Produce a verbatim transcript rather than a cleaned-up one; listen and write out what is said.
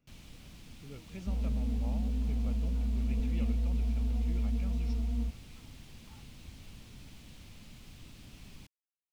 Le présent amendement prévoit donc de réduire le temps de fermeture à quinze jours.